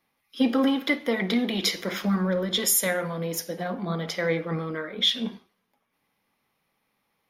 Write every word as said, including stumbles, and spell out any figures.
He believed it their duty to perform religious ceremonies without monetary remuneration.